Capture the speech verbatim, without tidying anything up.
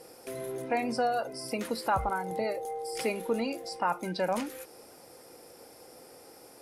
Friends, శంకుస్థాపన అంటే శంకుని స్థాపించడం.